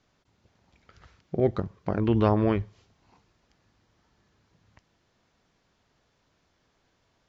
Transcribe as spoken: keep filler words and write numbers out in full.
okko пойду домой